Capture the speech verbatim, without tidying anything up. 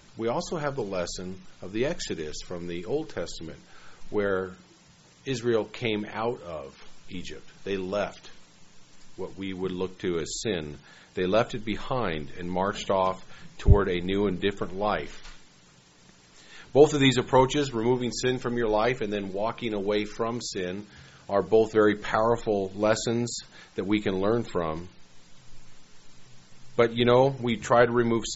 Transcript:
We also have the lesson of the Exodus from the Old Testament, where Israel came out of Egypt. They left what we would look to as sin. They left it behind and marched off toward a new and different life. Both of these approaches, removing sin from your life and then walking away from sin, are both very powerful lessons that we can learn from. But, you know, we try to remove